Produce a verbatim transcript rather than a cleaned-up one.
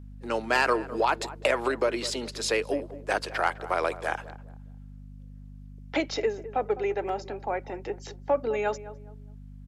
No matter what, everybody seems to say, oh, that's attractive, I like that. Pitch is probably the most important. It's probably also